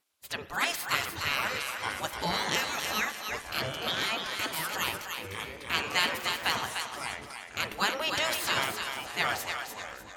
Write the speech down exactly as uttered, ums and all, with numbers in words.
To brace ourselves with all our heart and mind and strength, and then fulfill it. And when we do so, there is